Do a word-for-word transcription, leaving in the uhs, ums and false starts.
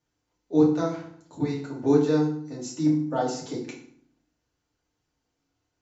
Otah, Kuih Kemboja and steamed Rice Cake